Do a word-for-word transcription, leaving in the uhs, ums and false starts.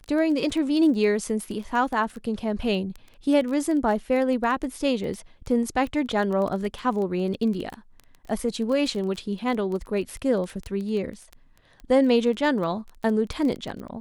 During the intervening years since the South African campaign, he had risen by fairly rapid stages to Inspector General of the Cavalry in India, a situation which he handled with great skill for three years, then Major General and Lieutenant General.